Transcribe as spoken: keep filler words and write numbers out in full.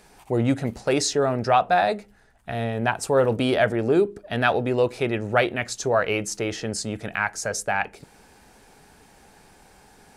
where you can place your own drop bag, and that's where it'll be every loop, and that will be located right next to our aid station so you can access that.